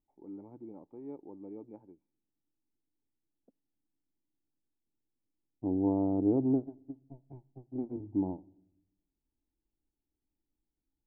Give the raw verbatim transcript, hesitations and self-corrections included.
ولا مهدي بن عطية ولا رياض محرز؟ هو رياض محرز.